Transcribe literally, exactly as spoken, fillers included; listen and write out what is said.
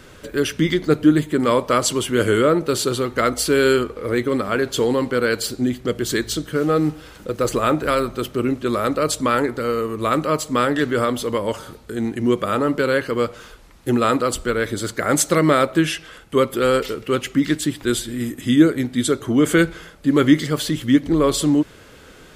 Er spiegelt natürlich genau das, was wir hören, dass also ganze regionale Zonen bereits nicht mehr besetzen können. Das, Land, das berühmte Landarztmangel, der Landarztmangel, wir haben es aber auch in, im urbanen Bereich, aber im Landarztbereich ist es ganz dramatisch. Dort, äh, dort spiegelt sich das hier in dieser Kurve, die man wirklich auf sich wirken lassen muss.